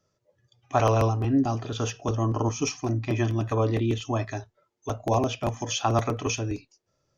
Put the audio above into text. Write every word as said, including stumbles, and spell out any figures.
Paral·lelament d'altres esquadrons russos flanquegen la cavalleria sueca, la qual es veu forçada a retrocedir.